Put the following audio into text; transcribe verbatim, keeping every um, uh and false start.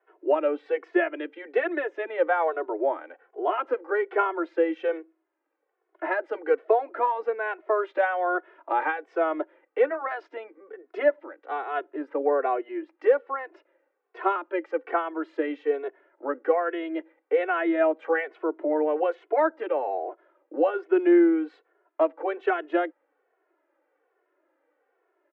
one oh six point seven. If you did miss any of hour number one, lots of great conversation. I had some good phone calls in that first hour. I had some interesting, different uh, is the word I'll use, different topics of conversation regarding N I L, transfer portal. And what sparked it all was the news of Quinshon Judkins